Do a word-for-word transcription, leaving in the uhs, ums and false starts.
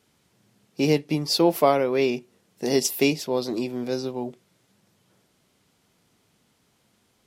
He had been so far away that his face wasn't even visible.